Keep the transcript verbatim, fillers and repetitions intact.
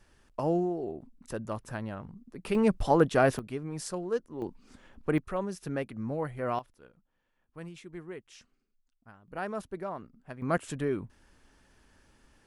"Oh," said D'Artagnan, "the king apologized for giving me so little, but he promised to make it more hereafter, when he should be rich. Uh, but I must be gone, having much to do."